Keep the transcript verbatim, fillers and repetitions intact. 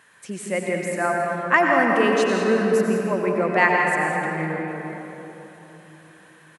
He said to himself, I will engage the rooms before we go back this afternoon.